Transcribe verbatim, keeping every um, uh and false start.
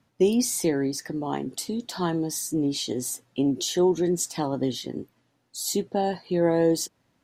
These series combine two timeless niches in children's television: superheroes